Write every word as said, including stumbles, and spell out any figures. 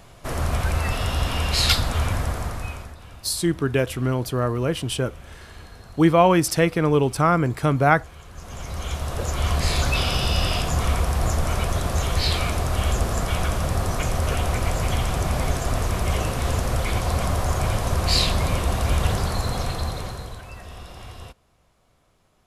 Super detrimental to our relationship. We've always taken a little time and come back.